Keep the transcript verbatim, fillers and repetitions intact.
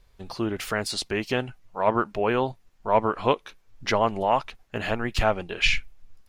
included Francis Bacon, Robert Boyle, Robert Hooke, John Locke, and Henry Cavendish.